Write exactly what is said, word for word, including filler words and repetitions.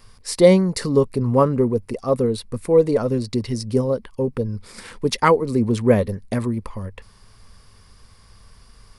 staying to look and wonder with the others before the others did his gillet open, which outwardly was red in every part.